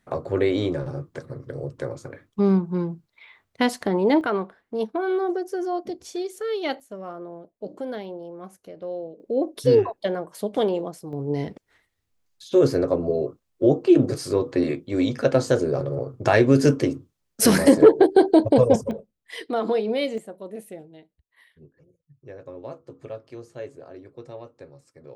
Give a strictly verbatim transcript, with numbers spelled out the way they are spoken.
あ、これいいなって感じで思ってますね。うんうん。確かになんかあの、日本の仏像って小さいやつはあの屋内にいますけど、大きいのってなんか外にいますもんね。そうですね。なんかもう、大きい仏像っていう言い方したず、あの、大仏って言そういますよ。そうそうまあもうイメージそこですよね。いや、だからワットプラキオサイズ、あれ横たわってますけど、